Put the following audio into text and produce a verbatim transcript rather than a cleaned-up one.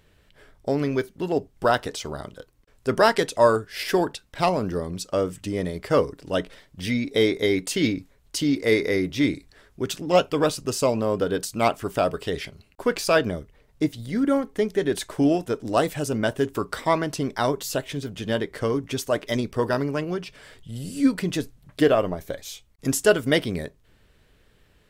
only with little brackets around it. The brackets are short palindromes of D N A code, like G A A T, T A A G, which let the rest of the cell know that it's not for fabrication. Quick side note, if you don't think that it's cool that life has a method for commenting out sections of genetic code just like any programming language, you can just get out of my face. Instead of making it,